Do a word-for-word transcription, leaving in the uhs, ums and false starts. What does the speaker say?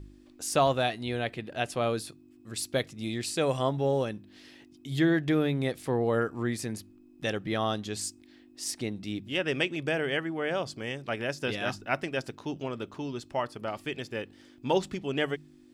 saw that in you, and I could. That's why I always respected you. You're so humble, and you're doing it for reasons that are beyond just skin deep. Yeah, they make me better everywhere else, man. Like that's, that's, yeah. that's I think that's the cool one of the coolest parts about fitness that most people never